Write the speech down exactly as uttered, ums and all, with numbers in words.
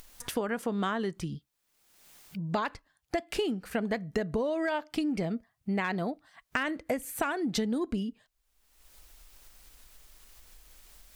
for a formality. But the king from the Deborah kingdom, Nano, and his son Janubi